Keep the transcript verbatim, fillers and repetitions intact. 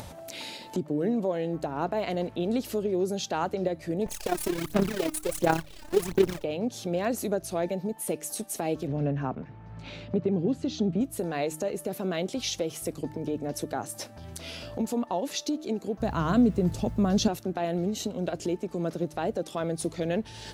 Die Bullen wollen dabei einen ähnlich furiosen Start in der Königsklasse liefern wie letztes Jahr, wo sie gegen Genk mehr als überzeugend mit sechs zu zwei gewonnen haben. Mit dem russischen Vizemeister ist der vermeintlich schwächste Gruppengegner zu Gast. Um vom Aufstieg in Gruppe A mit den Top-Mannschaften Bayern München und Atletico Madrid weiterträumen zu können,